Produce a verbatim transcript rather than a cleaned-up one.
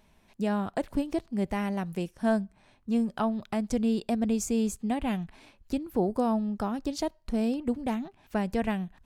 do ít khuyến khích người ta làm việc hơn. Nhưng ông Anthony Albanese nói rằng chính phủ của ông có chính sách thuế đúng đắn và cho rằng